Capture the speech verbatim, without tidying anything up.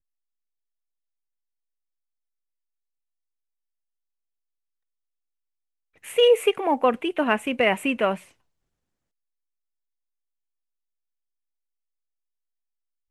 Sí, sí, como cortitos así, pedacitos.